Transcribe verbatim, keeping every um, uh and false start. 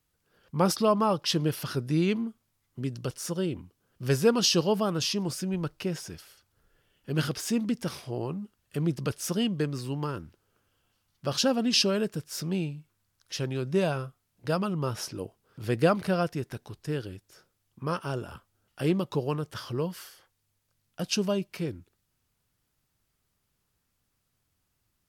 מאסלו אמר, כשמפחדים, מתבצרים. וזה מה שרוב האנשים עושים עם הכסף. הם מחפשים ביטחון, הם מתבצרים במזומן. ועכשיו אני שואל את עצמי, כשאני יודע גם על מאסלו, וגם קראתי את הכותרת, מה הלאה? האם הקורונה תחלוף? התשובה היא כן.